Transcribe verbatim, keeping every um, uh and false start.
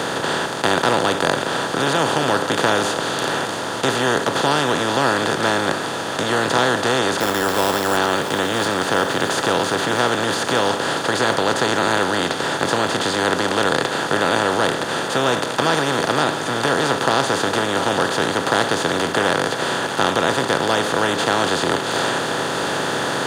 And I don't like that. But there's no homework because if you're applying what you learned, then your entire day is going to be revolving around, you know, using the therapeutic skills. If you have a new skill, for example, let's say you don't know how to read, and someone teaches you how to be literate, or you don't know how to write. So, like, I'm not going to give you, I'm not, there is a process of giving you homework so that you can practice it and get good at it. Um, but I think that life already challenges you.